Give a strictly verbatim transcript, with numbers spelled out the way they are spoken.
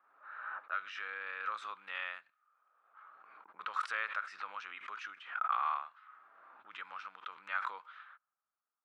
Takže rozhodne, kto chce, tak si to môže vypočuť a bude možno mu to nejako